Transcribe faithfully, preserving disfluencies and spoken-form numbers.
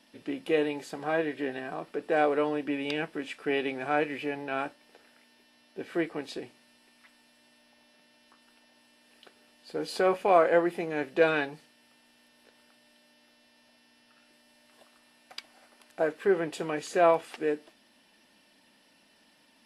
You'd be getting some hydrogen out, but that would only be the amperage creating the hydrogen, not the frequency. So, so far everything I've done, I've proven to myself that